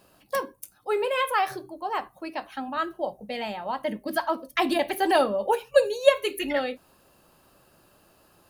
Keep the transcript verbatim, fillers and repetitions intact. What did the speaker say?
แต่อุ้ยไม่แน่ใจคือกูก็แบบคุยกับทางบ้านผัวกูไปแล้วว่าแต่เดี๋ยวกูจะเอาไอเดียไปเสนออุ้ยมึงนี่เยี่ยมจริงๆเลย